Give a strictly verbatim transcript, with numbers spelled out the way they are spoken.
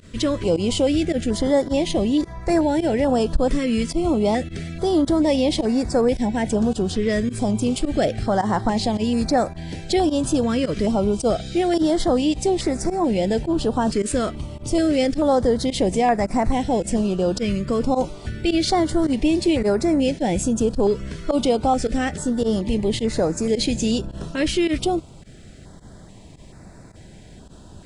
其中有一说一的主持人严守一被网友认为脱胎于崔永元。电影中的严守一作为谈话节目主持人曾经出轨，后来还患上了抑郁症，这引起网友对号入座，认为严守一就是崔永元的故事化角色。崔永元透露，得知手机二代开拍后，曾与刘震云沟通，并晒出与编剧刘震云短信截图，后者告诉他，新电影并不是手机的续集，而是正